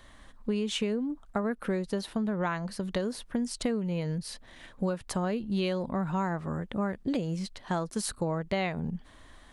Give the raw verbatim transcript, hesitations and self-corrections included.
We assume are recruited from the ranks of those Princetonians who have taught Yale or Harvard, or at least held the score down.